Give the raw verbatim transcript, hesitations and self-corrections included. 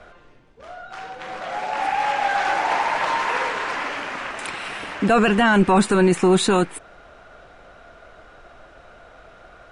Dobar dan, poštovani slušaoci.